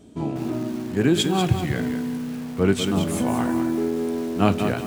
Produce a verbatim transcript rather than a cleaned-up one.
It is not here, but it's not far. Not yet.